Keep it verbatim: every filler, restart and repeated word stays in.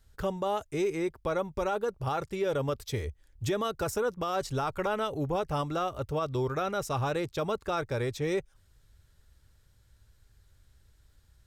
ખંબા એ એક પરંપરાગત ભારતીય રમત છે જેમાં કસરતબાજ લાકડાના ઊભા થાંભલા અથવા દોરડાના સહારે ચમત્કાર કરે છે